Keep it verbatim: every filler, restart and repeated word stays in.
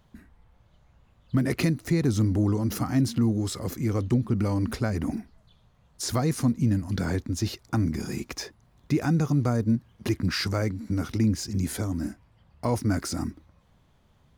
Man erkennt Pferdesymbole und Vereinslogos auf ihrer dunkelblauen Kleidung. Zwei von ihnen unterhalten sich angeregt. Die anderen beiden blicken schweigend nach links in die Ferne, aufmerksam.